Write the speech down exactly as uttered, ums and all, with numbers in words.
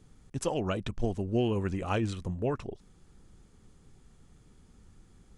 It's all right to pull the wool over the eyes of the mortal.